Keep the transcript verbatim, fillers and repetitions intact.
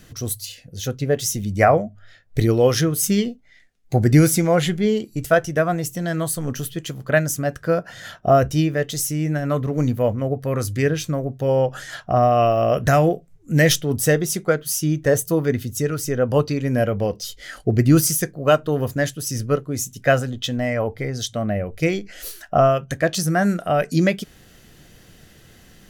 чувствие. Защото ти вече си видял, приложил си, победил си може би и това ти дава наистина едно самочувствие, че в крайна сметка а, ти вече си на едно друго ниво. Много по-разбираш, много по-дал нещо от себе си, което си тествал, верифицирал си, работи или не работи. Убедил си се, когато в нещо си сбъркал и си ти казали, че не е окей, защо не е окей. А, така че за мен, а, имайки